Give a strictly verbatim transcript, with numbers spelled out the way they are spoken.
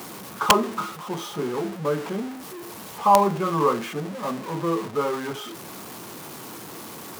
coke for seal making, power generation and other various